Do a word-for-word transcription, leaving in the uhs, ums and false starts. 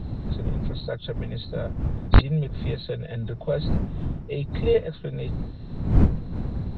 as an infrastructure minister, Jean McPherson, and request a clear explanation